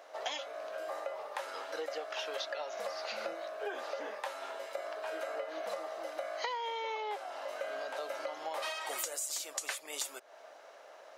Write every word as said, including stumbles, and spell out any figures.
Direkt yapışmış kalsın. Conversa sempre as mesmas.